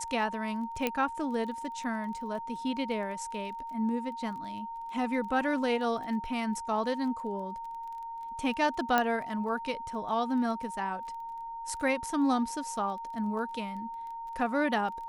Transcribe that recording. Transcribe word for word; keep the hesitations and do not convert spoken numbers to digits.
starts gathering, take off the lid of the churn to let the heated air escape and move it gently. Have your butter ladle and pan scalded and cooled. Take out the butter and work it till all the milk is out. Scrape some lumps of salt and work in. Cover it up